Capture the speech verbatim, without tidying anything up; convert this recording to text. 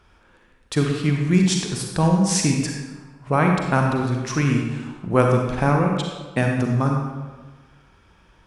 till he reached a stone seat right under the tree where the parrot and the monkey